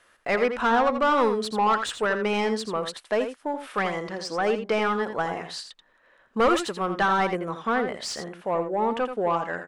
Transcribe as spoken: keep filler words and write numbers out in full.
Every pile of bones marks where man's most faithful friend has laid down at last. Most of them died in the harness and for want of water,